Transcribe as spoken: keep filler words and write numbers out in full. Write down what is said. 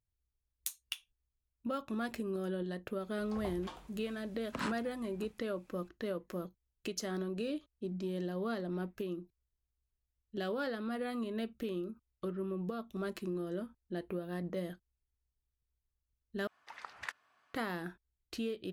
Bok ma kingolo latwoke angwen gin adek ma rangigi te opok te opok kicanogi idyer lawala ma pink. Lawala ma rangine pink orumo bok ma kingolo latwoke adek. Lawala matar tye